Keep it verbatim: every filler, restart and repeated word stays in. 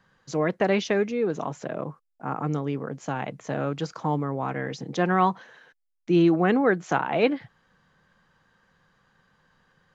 resort that I showed you is also uh, on the leeward side. So just calmer waters in general. The windward side